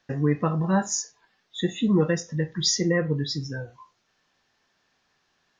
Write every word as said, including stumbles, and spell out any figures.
Avoué par Brass, ce film reste la plus célèbre de ses œuvres.